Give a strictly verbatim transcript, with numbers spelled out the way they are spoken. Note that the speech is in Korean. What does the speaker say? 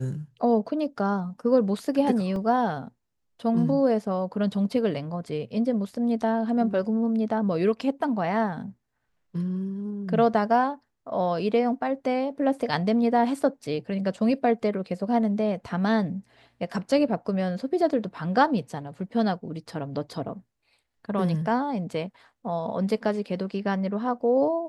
어, 그니까 그걸 못 쓰게 근데 한 그, 이유가 음, 정부에서 그런 정책을 낸 거지. 이제 못 씁니다. 하면 음, 벌금 봅니다. 뭐 이렇게 했던 거야. 음, 그러다가 어, 일회용 빨대 플라스틱 안 됩니다 했었지. 그러니까 종이 빨대로 계속 하는데 다만 갑자기 바꾸면 소비자들도 반감이 있잖아. 불편하고 우리처럼 너처럼. 네, 그러니까 이제 어, 언제까지 계도 기간으로 하고